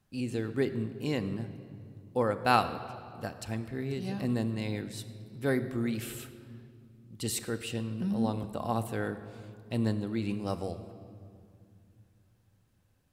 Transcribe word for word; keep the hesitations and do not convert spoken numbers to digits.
either written in or about that time period, yeah. and then there's very brief description mm-hmm. along with the author, and then the reading level